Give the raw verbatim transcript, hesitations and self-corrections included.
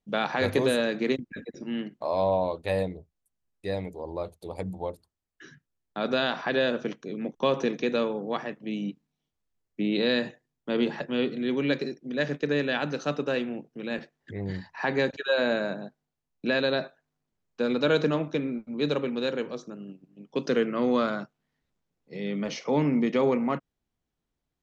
بقى حاجه ده توست. كده جرينتا كده. مم. اه جامد. جامد والله، كنت بحبه برضه. آه، ده حاجه في الك- المقاتل كده، وواحد بي بي ايه ما بي ما بي- اللي يقول لك من الاخر كده، اللي يعدي الخط ده هيموت من الاخر. مم. حاجه كده. لا لا لا، ده لدرجه ان هو ممكن بيضرب المدرب اصلا من كتر ان هو إيه، مشحون بجو الماتش.